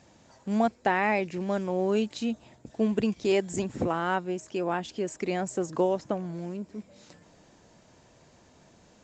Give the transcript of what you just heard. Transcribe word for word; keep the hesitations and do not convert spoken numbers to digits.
uma tarde, uma noite com brinquedos infláveis, que eu acho que as crianças gostam muito.